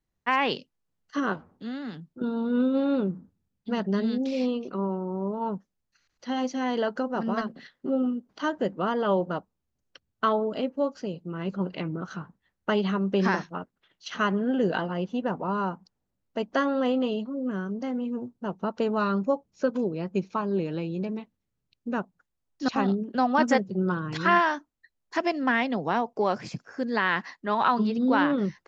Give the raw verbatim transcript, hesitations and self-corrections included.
ใช่ค่ะอืมอืมอืแบบนั้นมอืมเองอ๋อใช่ใช่แล้วก็แบบว่ามันมันอืมถ้าเกิดว่าเราแบบเอาไอ้พวกเศษไม้ของแอมอะค่ะไปทำเป็นแบบว่าค่ะชั้นหรืออะไรที่แบบว่าไปตั้งไว้ในห้องน้ำได้ไหมคะแบบว่าไปวางพวกสบู่ยาสีฟันหรืออะไรอย่างนี้ได้ไหมแบบน้องชั้นน้องว่าจะถ้ามันเป็นไม้ถ้าอะถ้าเป็นไม้หนูว่ากลัวขึ้นราน้องเอาอืงี้ดีกว่า